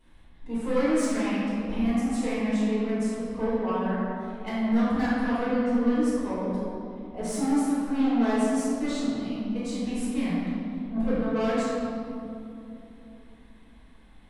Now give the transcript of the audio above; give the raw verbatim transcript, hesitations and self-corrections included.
Before it is strained, pans and strainers should be rinsed with cold water and the milk not covered until it is cold. As soon as the cream rises sufficiently, it should be skimmed and put in a large